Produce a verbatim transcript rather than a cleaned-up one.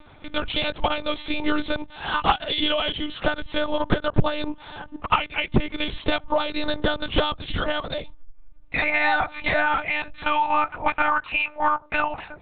their chance behind those seniors, and uh, you know, as you kind of said a little bit, they're playing. I, I take it they stepped right in and done the job this year, haven't they? Yeah, yeah, and so uh, with our teamwork built